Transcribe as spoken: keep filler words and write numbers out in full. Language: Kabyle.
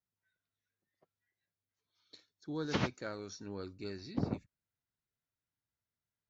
Twala takeṛṛust n urgaz-is ifessi.